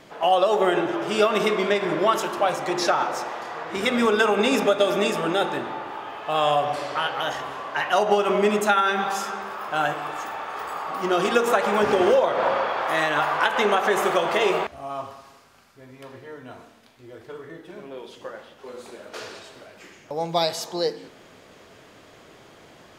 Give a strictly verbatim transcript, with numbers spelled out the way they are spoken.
all over, and he only hit me maybe once or twice good shots. He hit me with little knees, but those knees were nothing. Uh, I, I, I elbowed him many times. Uh, you know, he looks like he went to a war, and uh, I think my face look okay. Uh, anything over here or no? You got a cut over here too? A little scratch. What's that? I won by a split.